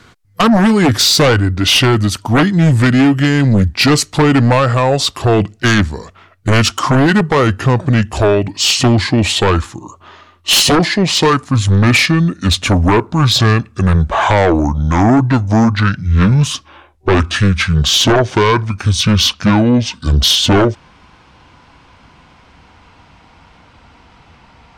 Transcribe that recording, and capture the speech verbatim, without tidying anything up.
I'm really excited to share this great new video game we just played in my house called Ava, and it's created by a company called Social Cipher. Social Cipher's mission is to represent and empower neurodivergent youth by teaching self-advocacy skills and self